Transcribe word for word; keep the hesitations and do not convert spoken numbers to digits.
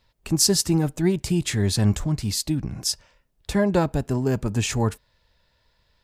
consisting of three teachers and twenty students, turned up at the lip of the short